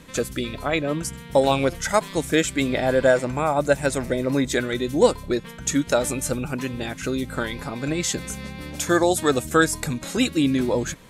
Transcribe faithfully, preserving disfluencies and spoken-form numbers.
just being items, along with tropical fish being added as a mob that has a randomly generated look with two thousand seven hundred naturally occurring combinations. Turtles were the first completely new ocean